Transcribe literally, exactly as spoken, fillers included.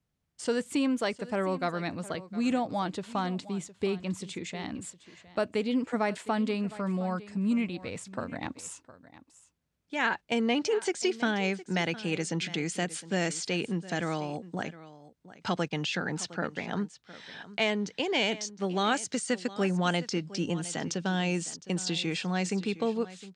So it seems like so the federal government like the federal was like, we don't want to fund these to big fund institutions, big institutions, but they didn't provide funding didn't provide for more community-based programs. programs. Yeah, in nineteen sixty-five, Medicaid is introduced. That's the state and federal, like, public insurance program. And in it, the law specifically wanted to de-incentivize institutionalizing people